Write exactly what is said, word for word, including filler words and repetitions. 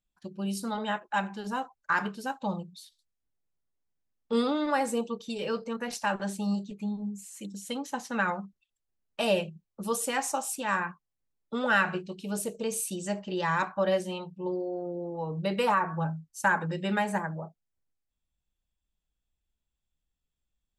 Por isso o nome há- hábitos, a- hábitos atômicos. Um exemplo que eu tenho testado assim e que tem sido sensacional é você associar um hábito que você precisa criar, por exemplo, beber água, sabe? Beber mais água.